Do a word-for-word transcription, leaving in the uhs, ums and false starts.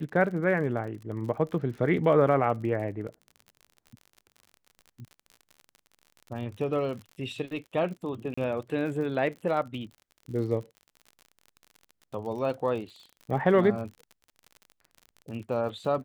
الكارت ده يعني لعيب، لما بحطه في الفريق بقدر العب بيه عادي بقى. يعني بتقدر تشتري الكارت وتن- وتنزل اللعيب تلعب بيه. بالظبط. طب والله كويس. ما حلوه جدا. ما انت بسبب